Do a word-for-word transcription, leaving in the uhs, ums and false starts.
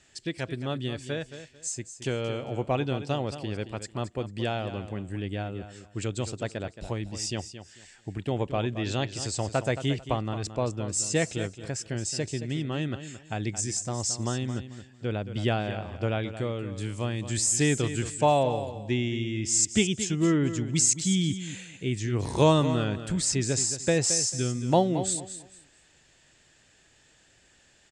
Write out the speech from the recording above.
Explique rapidement bien fait, c'est qu'on va parler d'un temps où est-ce qu'il n'y avait pratiquement pas de bière d'un point de vue légal. Aujourd'hui, on s'attaque à la prohibition. Ou plutôt, on va parler des gens qui se sont attaqués pendant l'espace d'un siècle, presque un siècle et demi même, à l'existence même de la bière, de l'alcool, du vin, du cidre, du fort, des spiritueux, du whisky et du rhum, toutes ces espèces de monstres